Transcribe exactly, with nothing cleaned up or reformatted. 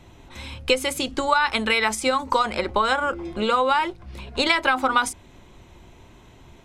que se sitúa en relación con el poder global y la transformación